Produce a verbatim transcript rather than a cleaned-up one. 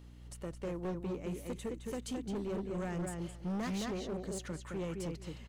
that there will be a thirty million rands national orchestra created